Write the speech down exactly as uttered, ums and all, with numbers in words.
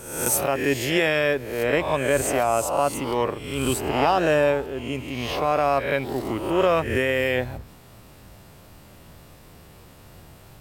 strategie de reconversie a spațiilor industriale din Timișoara pentru cultură, de